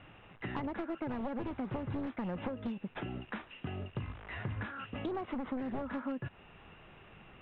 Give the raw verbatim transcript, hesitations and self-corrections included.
あなた方は破れた合金以下の造形物。今すぐその両方法